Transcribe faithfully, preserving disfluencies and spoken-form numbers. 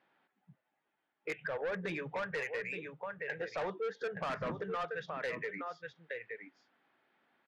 It covered the Yukon Territory and the southwestern part of the Northwestern Territories.